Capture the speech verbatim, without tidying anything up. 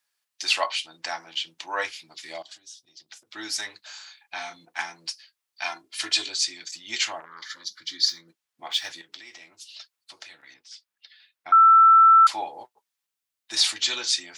disruption and damage and breaking of the arteries, leading to the bruising, um, and um, fragility of the uterine arteries, producing much heavier bleeding for periods. And four, this fragility of